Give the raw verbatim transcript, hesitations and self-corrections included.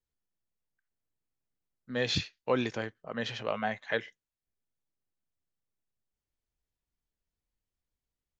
ماشي قول لي طيب، آه، ماشي عشان ابقى معاك حلو.